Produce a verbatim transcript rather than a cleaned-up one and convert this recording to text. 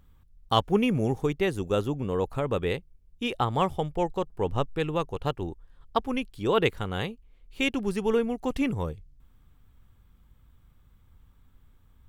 আপুনি মোৰ সৈতে যোগাযোগ নৰখাৰ বাবে ই আমাৰ সম্পৰ্কত প্ৰভাৱ পেলোৱা কথাটো আপুনি কিয় দেখা নাই সেইটো বুজিবলৈ মোৰ কঠিন হয়।